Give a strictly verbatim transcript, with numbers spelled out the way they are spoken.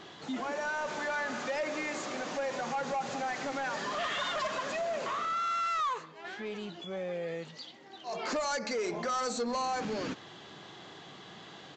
What up? We are in Vegas. We're gonna play at the Hard Rock tonight. Come out. Pretty bird. Oh, crikey! Got us a live one.